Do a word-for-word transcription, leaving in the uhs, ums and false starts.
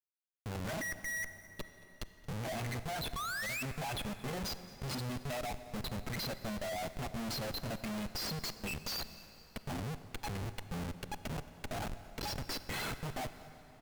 So it's going to be six beats.